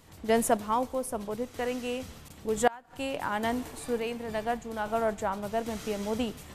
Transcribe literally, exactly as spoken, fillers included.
जनसभाओं को संबोधित करेंगे। गुजरात के आनंद, सुरेंद्र नगर, जूनागढ़ और जामनगर में पीएम मोदी